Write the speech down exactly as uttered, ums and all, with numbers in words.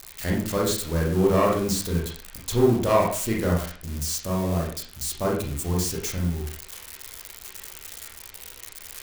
came close to where Lord Arden stood, a tall, dark figure in the starlight, and spoke in a voice that trembled.